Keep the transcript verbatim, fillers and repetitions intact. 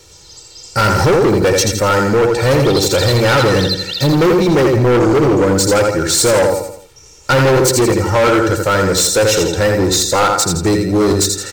I'm hoping that you find more tangles to hang out in and maybe make more little ones like yourself. I know it's getting harder to find the special tangled spots in big woods,